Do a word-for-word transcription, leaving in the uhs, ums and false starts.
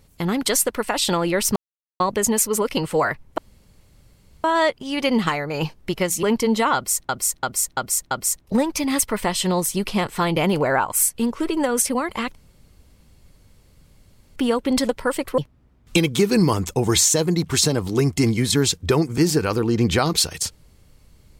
And I'm just the professional your small business was looking for. But you didn't hire me because LinkedIn Jobs. Ups, ups, ups, ups. LinkedIn has professionals you can't find anywhere else, including those who aren't active. Be open to the perfect role. In a given month, over seventy percent of LinkedIn users don't visit other leading job sites.